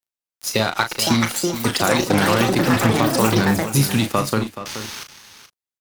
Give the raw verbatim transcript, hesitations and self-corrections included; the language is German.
sehr aktiv beteiligt an der Neuentwicklung von Fahrzeugen. Dann siehst du die Fahrzeuge.